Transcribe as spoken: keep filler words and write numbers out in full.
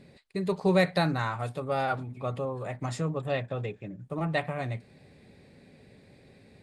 কিন্তু খুব একটা না, হয়তো বা গত এক মাসেও বোধহয় একটাও দেখিনি। তোমার দেখা হয় নাকি?